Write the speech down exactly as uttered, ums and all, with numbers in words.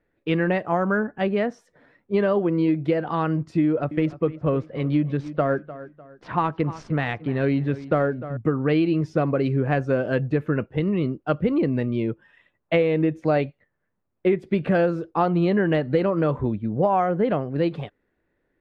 internet armor, I guess. You know, when you get onto a Facebook post and you just start talking smack, you know, you just start berating somebody who has a, a different opinion opinion than you. And it's like, it's because on the internet, they don't know who you are. They don't, they can't